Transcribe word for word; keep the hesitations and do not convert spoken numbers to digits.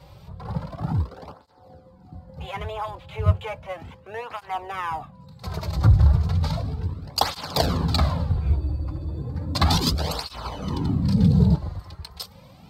The enemy holds two objectives. Move on them now.